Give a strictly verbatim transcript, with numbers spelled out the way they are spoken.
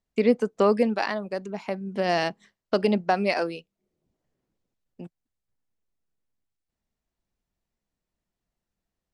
سيرة الطاجن بقى، انا بجد بحب آه، طاجن البامية قوي.